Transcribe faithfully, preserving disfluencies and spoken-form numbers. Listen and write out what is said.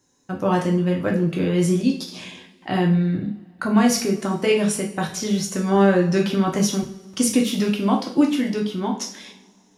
Par rapport à ta nouvelle boîte, donc heu, Zelic, hem, comment est-ce que tu intègres cette partie justement, heu, documentation? Qu'est-ce que tu documentes? Où tu le documentes?